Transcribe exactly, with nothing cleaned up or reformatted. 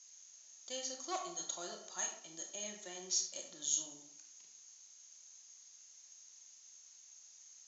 There is a clog in the toilet pipe and the air vents at the zoo.